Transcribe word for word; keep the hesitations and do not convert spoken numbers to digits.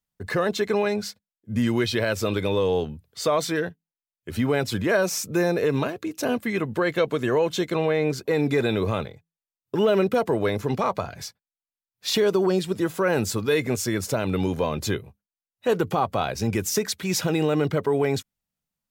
The current chicken wings? Do you wish you had something a little saucier? If you answered yes, then it might be time for you to break up with your old chicken wings and get a new honey. Lemon pepper wing from Popeyes. Share the wings with your friends so they can see it's time to move on too. Head to Popeyes and get six-piece honey lemon pepper wings